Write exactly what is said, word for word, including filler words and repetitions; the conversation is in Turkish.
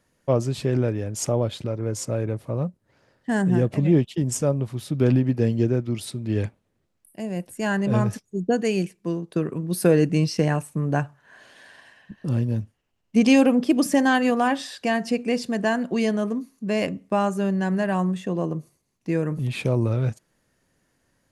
bazı şeyler yani savaşlar vesaire falan Hı hı, evet. yapılıyor ki insan nüfusu belli bir dengede dursun diye. Evet, yani Evet, mantıksız da değil bu tur, bu söylediğin şey aslında. aynen. Diliyorum ki bu senaryolar gerçekleşmeden uyanalım ve bazı önlemler almış olalım diyorum. İnşallah evet.